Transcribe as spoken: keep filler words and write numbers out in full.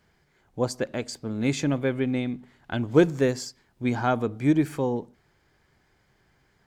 What's the explanation of every name? And with this, we have a beautiful